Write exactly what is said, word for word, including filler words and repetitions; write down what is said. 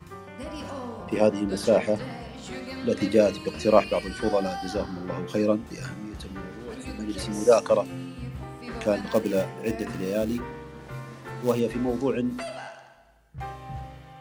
في هذه المساحة التي جاءت باقتراح بعض الفضلاء جزاهم الله خيرا بأهمية الموضوع في مجلس مذاكرة كان قبل عدة ليالي، وهي في موضوع